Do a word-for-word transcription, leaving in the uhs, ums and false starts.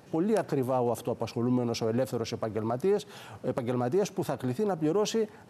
πολύ ακριβά ο αυτοαπασχολούμενος, ο ελεύθερος επαγγελματίας, επαγγελματίας που θα κληθεί να πληρώσει